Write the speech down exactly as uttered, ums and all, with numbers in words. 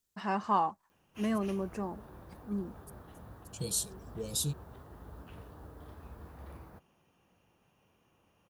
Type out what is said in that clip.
还好，没有那么重。嗯，确实，我是